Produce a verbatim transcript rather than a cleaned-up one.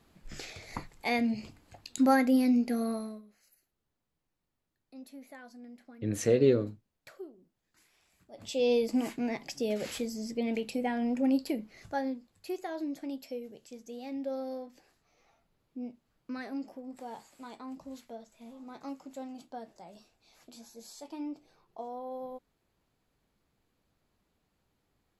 Um, by the end of in two thousand twenty. ¿En serio? Two, which is not next year, which is, is going to be two thousand twenty-two. By two thousand twenty-two, which is the end of my uncle birth, my uncle's birthday, my uncle Johnny's birthday, which is the second of